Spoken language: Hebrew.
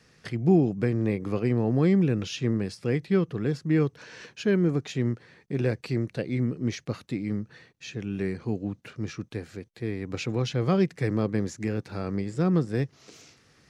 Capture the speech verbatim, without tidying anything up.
חיבור בין גברים הומואים לנשים סטרייטיות או לסביות שהם מבקשים להקים תאים משפחתיים של הורות משותפת. בשבוע שעבר התקיימה במסגרת המיזם הזה